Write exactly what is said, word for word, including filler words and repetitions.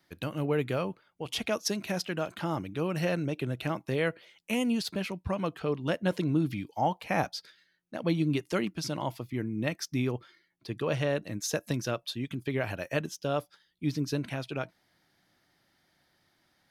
but don't know where to go? Well, check out Zencastr dot com and go ahead and make an account there and use special promo code Let Nothing Move You, all caps. That way you can get thirty percent off of your next deal to go ahead and set things up so you can figure out how to edit stuff using Zencastr dot com.